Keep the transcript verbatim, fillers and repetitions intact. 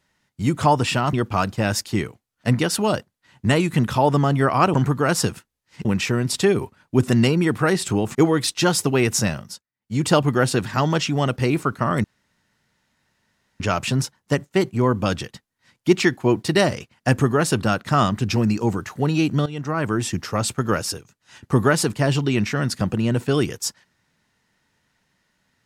You call the shot on your podcast queue. And guess what? Now you can call them on your auto from Progressive. Insurance too. With the Name Your Price tool, it works just the way it sounds. You tell Progressive how much you want to pay for car and options that fit your budget. Get your quote today at Progressive dot com to join the over twenty-eight million drivers who trust Progressive. Progressive Casualty Insurance Company and Affiliates.